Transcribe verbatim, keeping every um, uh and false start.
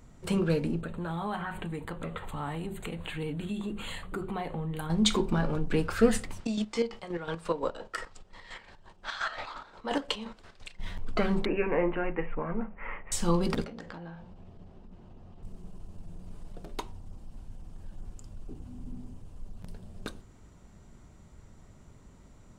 Thing ready, but now I have to wake up at five, get ready, cook my own lunch, cook my own breakfast, eat it and run for work. But okay, time to, you know, enjoy this one. So wait, look at the color.